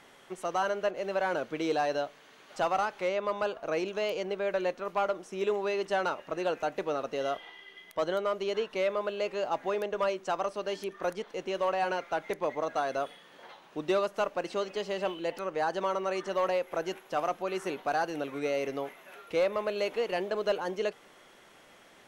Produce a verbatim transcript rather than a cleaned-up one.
സദാനന്ദൻ എന്നിവരാണ് പിടിയിലായത്. Chavara, K M M L, railway എന്നിവയുടെ ലെറ്റർ പാഡും സീലും ഉപയോഗിച്ചാണ് പ്രതികൾ തട്ടിപ്പ് നടത്തിയത്. പതിനൊന്നാം തീയതി കെ എം എം എല്ലിലേക്ക് അപ്പോയിന്റ്മെന്റുമായി ചവറ സ്വദേശി പ്രജിത്ത് എത്തിയതോടെയാണ് തട്ടിപ്പ് പുറത്തായത്. ഉദ്യോഗസ്ഥർ പരിശോധിച്ച ശേഷം ലെറ്റർ വ്യാജമാണെന്നറിയിച്ചതോടെ പ്രജിത്ത് ചവറ പോലീസിൽ പരാതി നൽകുകയായിരുന്നു. കെ എം എം എല്ലിലേക്ക് രണ്ട് മുതൽ അഞ്ച് ലക്ഷം